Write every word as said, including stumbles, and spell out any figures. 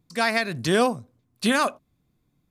guy had to do? Do you know